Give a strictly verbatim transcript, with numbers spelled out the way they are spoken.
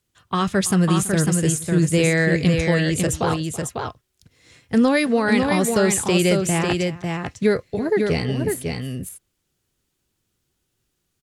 offer some of these services, some of these services through their through employees, their as, employees well. as well. And Lori Warren, and Lori also, Warren stated, also that stated that your organs, your organs